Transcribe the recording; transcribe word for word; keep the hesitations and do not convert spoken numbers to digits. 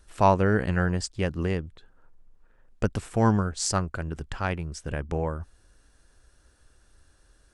Father and Ernest yet lived, but the former sunk under the tidings that I bore.